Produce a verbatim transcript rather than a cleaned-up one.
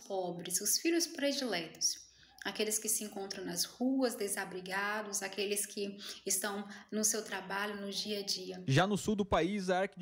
pobres, os filhos prediletos, aqueles que se encontram nas ruas, desabrigados, aqueles que estão no seu trabalho no dia a dia. Já no sul do país, a